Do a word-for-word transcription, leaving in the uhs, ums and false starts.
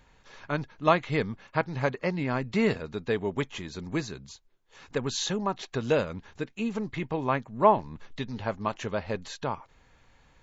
and, like him, hadn't had any idea that they were witches and wizards. There was so much to learn that even people like Ron didn't have much of a head start.